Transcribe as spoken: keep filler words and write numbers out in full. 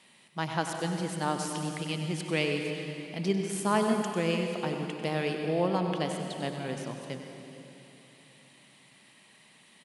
My husband is now sleeping in his grave, and in the silent grave I would bury all unpleasant memories of him.